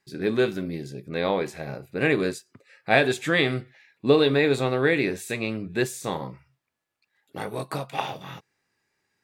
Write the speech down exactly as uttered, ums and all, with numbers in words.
They live the music, and they always have. But anyways, I had this dream. Lily Mae was on the radio singing this song. And I woke up, oh, wow.